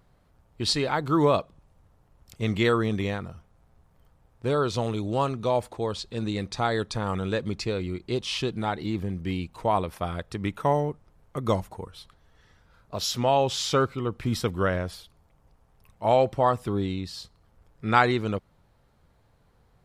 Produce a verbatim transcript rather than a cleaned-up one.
You see, I grew up in Gary, Indiana. There is only one golf course in the entire town, and let me tell you, it should not even be qualified to be called a golf course. A small circular piece of grass, all par threes, not even a